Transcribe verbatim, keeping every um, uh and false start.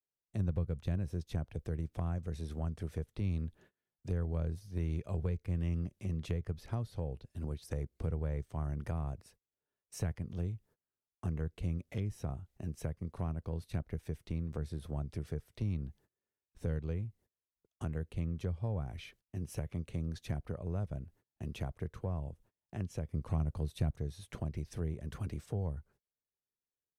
In the book of Genesis, chapter thirty-five, verses one through fifteen, there was the awakening in Jacob's household in which they put away foreign gods. Secondly, under King Asa in Second Chronicles chapter fifteen, verses one through fifteen. Thirdly, under King Jehoash in Second Kings chapter eleven and chapter twelve, and Second Chronicles chapters twenty-three and twenty-four.